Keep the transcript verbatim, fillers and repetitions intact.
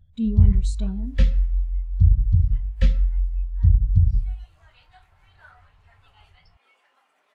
Do you understand?